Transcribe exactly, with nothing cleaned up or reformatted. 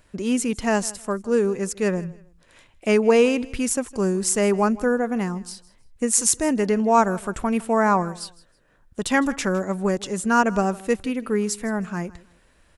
An easy test for glue is given. A weighed piece of glue, say one-third of an ounce, is suspended in water for twenty-four hours, the temperature of which is not above fifty degrees Fahrenheit.